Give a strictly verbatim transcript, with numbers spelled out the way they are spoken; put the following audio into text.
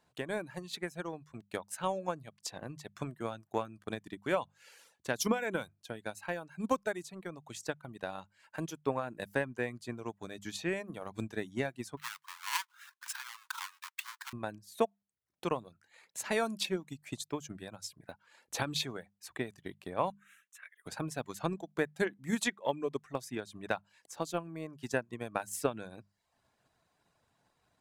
께는 한식의 새로운 품격 사홍원 협찬 제품 교환권 보내드리고요. 자, 주말에는 저희가 사연 한 보따리 챙겨놓고 시작합니다. 한 주 동안 에프엠 대행진으로 보내주신 여러분들의 이야기 속 만 쏙 뚫어놓은 사연 채우기 퀴즈도 준비해놨습니다. 잠시 후에 소개해드릴게요. 자, 그리고 삼, 사부 선곡 배틀 뮤직 업로드 플러스 이어집니다. 서정민 기자님의 맞서는